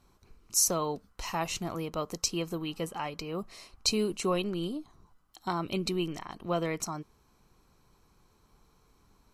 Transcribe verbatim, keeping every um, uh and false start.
so passionately about the tea of the week as I do, to join me um, in doing that, whether it's on